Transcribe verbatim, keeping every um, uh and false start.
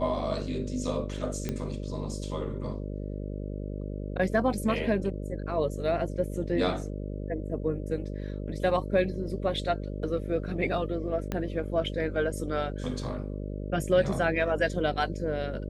war hier dieser Platz, den fand ich besonders toll, oder? Aber ich glaube auch, das macht Köln so ein bisschen aus, oder? Also, dass so die ja. verbunden sind. Und ich glaube auch, Köln ist eine super Stadt, also für Coming Out oder sowas kann ich mir vorstellen, weil das so eine, total. was Leute ja. sagen, ja, aber sehr tolerante